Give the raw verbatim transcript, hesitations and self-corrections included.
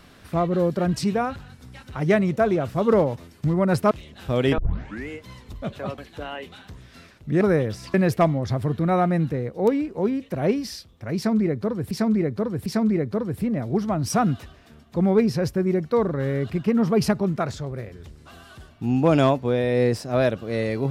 Fabro Tranchida, allá en Italia. Fabro, muy buenas tardes. Favorito. ¿Cómo estáis? Viernes, bien estamos, afortunadamente. Hoy, hoy traéis, traéis a un director de, a un director de, a un director de cine, a Gus Van Sant. ¿Cómo veis a este director? Eh, ¿qué, ¿Qué nos vais a contar sobre él? Bueno, pues a ver, eh, Gus